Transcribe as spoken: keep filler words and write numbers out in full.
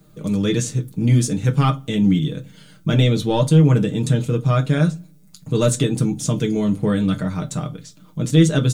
on the latest hip news in hip-hop and media. My name is Walter, one of the interns for the podcast, but let's get into something more important like our hot topics. On today's episode,